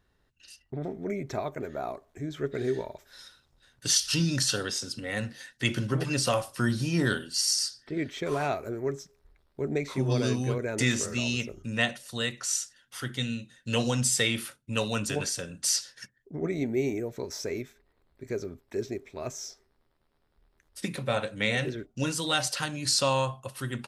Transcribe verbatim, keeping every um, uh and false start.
What are you talking about? Who's ripping who off? The streaming services, man. They've been ripping us off for years. Dude, chill out. I mean, what's what makes you want to go Hulu, down this road all of a Disney, sudden? Netflix, freaking no one's safe, no one's What innocent. what do you mean? You don't feel safe because of Disney Plus? Think about it, man. Is there When's the last time you saw a freaking